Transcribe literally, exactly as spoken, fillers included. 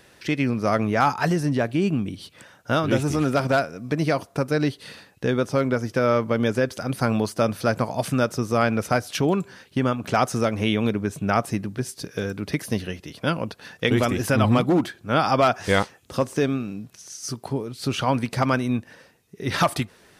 bestätigen und sagen, ja, alle sind ja gegen mich. Ja, und Richtig. Das ist so eine Sache, da bin ich auch tatsächlich der Überzeugung, dass ich da bei mir selbst anfangen muss, dann vielleicht noch offener zu sein. Das heißt schon, jemandem klar zu sagen, hey Junge, du bist ein Nazi, du bist, äh, du tickst nicht richtig, ne? Und irgendwann richtig. Ist dann mhm. auch mal gut, ne? Aber ja. trotzdem zu, zu schauen, wie kann man ihn auf die